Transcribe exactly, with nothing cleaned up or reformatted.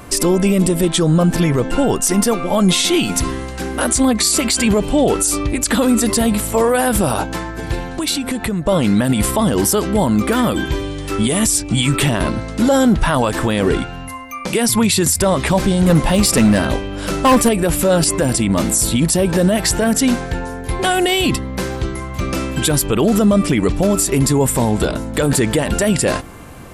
all the individual monthly reports into one sheet. That's like sixty reports. It's going to take forever. Wish you could combine many files at one go. Yes, you can. Learn Power Query. Guess we should start copying and pasting now. I'll take the first thirty months, you take the next thirty? No need! Just put all the monthly reports into a folder. Go to Get Data